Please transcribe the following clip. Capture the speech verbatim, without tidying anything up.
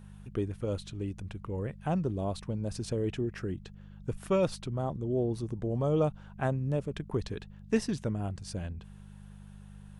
be the first to lead them to glory, and the last when necessary to retreat, the first to mount the walls of the Bormola, and never to quit it. This is the man to send.